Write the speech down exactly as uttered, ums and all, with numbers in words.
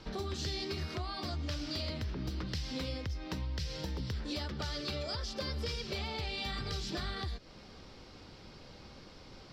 Уже не холодно мне, нет. Я поняла, что тебе